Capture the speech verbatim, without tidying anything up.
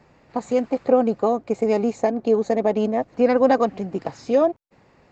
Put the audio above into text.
pacientes crónicos que se dializan, que usan heparina, ¿tiene alguna contraindicación?